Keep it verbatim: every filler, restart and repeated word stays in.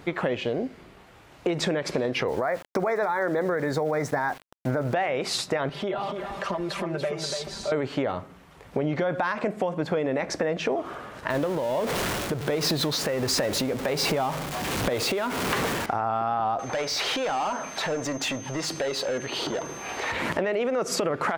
equation into an exponential, right? The way that I remember it is always that the base down here comes from the base over here. When you go back and forth between an exponential and a log, the bases will stay the same. So you get base here, base here. Uh, base here turns into this base over here. And then even though it's sort of a crash